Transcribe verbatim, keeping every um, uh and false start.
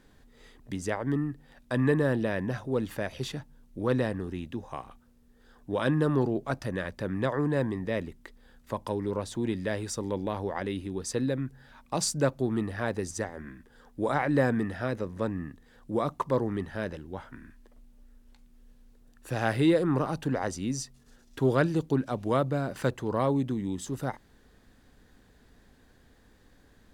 بزعم أننا لا نهوى الفاحشة ولا نريدها، وأن مروءتنا تمنعنا من ذلك، فقول رسول الله صلى الله عليه وسلم أصدق من هذا الزعم، وأعلى من هذا الظن، وأكبر من هذا الوهم. فها هي امرأة العزيز تغلق الأبواب فتراود يوسف